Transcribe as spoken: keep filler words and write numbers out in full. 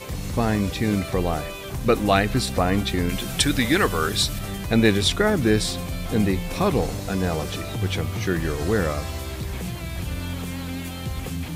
fine-tuned for life. But life is fine-tuned to the universe, and they describe this in the puddle analogy, which I'm sure you're aware of.